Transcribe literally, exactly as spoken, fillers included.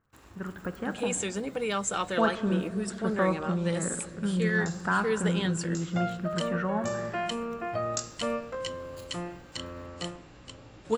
In case there's anybody else out there like me who's wondering about this, here, here's the answer.